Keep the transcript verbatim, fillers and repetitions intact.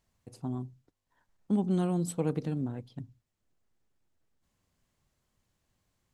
falan. Ama bunları onu sorabilirim belki.